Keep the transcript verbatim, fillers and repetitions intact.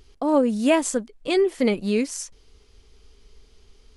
Oh yes, of infinite use.